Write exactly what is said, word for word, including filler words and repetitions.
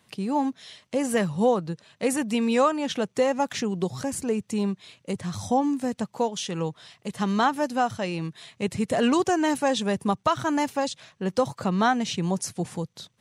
קיום, איזה הוד, איזה דמיון יש לטבע כשהוא דוחס לעתים את החום ואת הקור שלו, את המוות והחיים, את התעלות הנפש ואת מפח הנפש לתוך כמה נשימות צפופות.